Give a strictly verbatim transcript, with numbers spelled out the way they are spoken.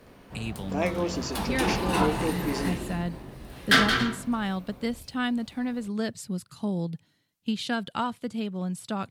Able. Diagnosis is traditional local cuisine. I said. The Duncan smiled, but this time the turn of his lips was cold. He shoved off the table and stalked